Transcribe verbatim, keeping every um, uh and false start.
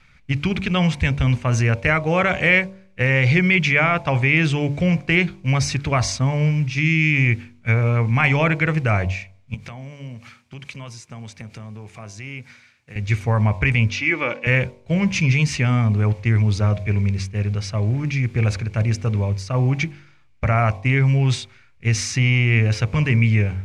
E tudo que estamos tentando fazer até agora é, é remediar, talvez, ou conter uma situação de uh, maior gravidade. Então, tudo que nós estamos tentando fazer é, de forma preventiva é contingenciando, é o termo usado pelo Ministério da Saúde e pela Secretaria Estadual de Saúde, para termos esse, essa pandemia